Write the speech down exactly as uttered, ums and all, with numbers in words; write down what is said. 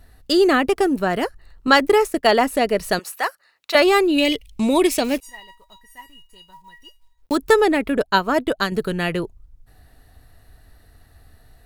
ఈ నాటకం ద్వారా మద్రాసు కళాసాగర్ సంస్థ ట్రయాన్యుయల్ మూడు సంవత్సరాలకు ఒకసారి ఇచ్చే బహుమతి ఉత్తమ నటుడు అవార్డు అందుకున్నాడు.